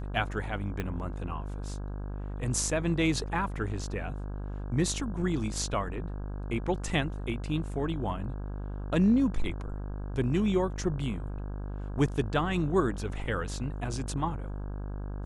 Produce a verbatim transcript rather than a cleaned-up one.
after having been a month in office. And seven days after his death, Mister Greeley started, April tenth, eighteen forty-one, a new paper, the New York Tribune, with the dying words of Harrison as its motto.